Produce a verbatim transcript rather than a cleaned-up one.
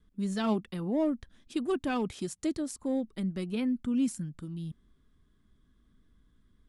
Without a word, he got out his stethoscope and began to listen to me.